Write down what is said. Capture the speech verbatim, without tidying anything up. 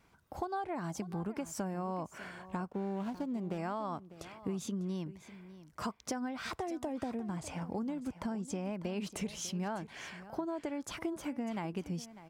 코너를 아직 코너를 모르겠어요. 아직 모르겠어요. 라고 하셨는데요. 의식님, 걱정을 하덜덜덜을 마세요. 오늘부터 이제 매일 들으시면 코너들을 차근차근 알게 되시,